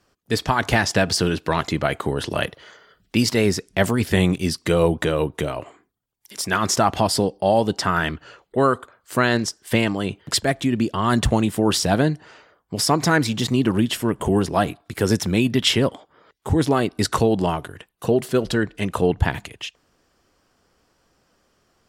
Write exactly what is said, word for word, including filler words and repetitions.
This podcast episode is brought to you by Coors Light. These days, everything is go, go, go. It's nonstop hustle all the time. Work, friends, family, expect you to be on twenty-four seven. Well, sometimes you just need to reach for a Coors Light because it's made to chill. Coors Light is cold lagered, cold filtered, and cold packaged.